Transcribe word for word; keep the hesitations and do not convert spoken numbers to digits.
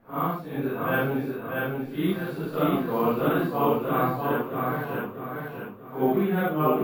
constant in heaven, heaven, Jesus the Son of God, let us both transfer. For we have no